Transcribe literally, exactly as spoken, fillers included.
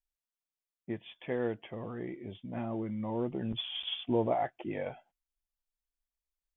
Its territory is now in northern Slovakia.